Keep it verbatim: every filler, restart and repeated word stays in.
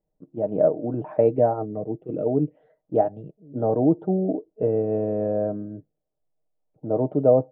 يعني اقول حاجة عن ناروتو الاول. يعني ناروتو آم، ناروتو دوت